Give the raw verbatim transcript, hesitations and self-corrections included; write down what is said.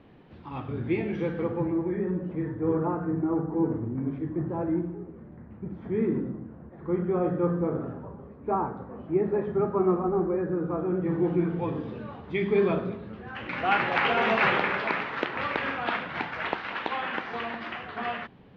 A wiem, że proponując się do Rady Naukowej, myśmy pytali, czy skończyłaś doktorat? Tak, jesteś proponowana, bo jesteś w zarządzie głównym w Polsce. Dziękuję bardzo.